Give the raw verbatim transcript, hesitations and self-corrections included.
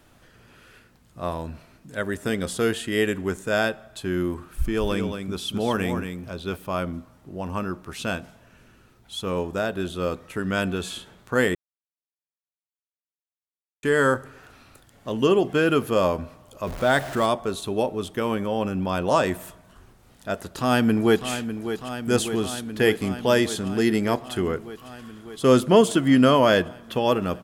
Um, everything associated with that to feeling, feeling this, this morning, morning as if I'm one hundred percent. So that is a tremendous praise. Share a little bit of a, a backdrop as to what was going on in my life at the time in which, time in which this was taking place and leading up to it. So as most of you know, I had taught in a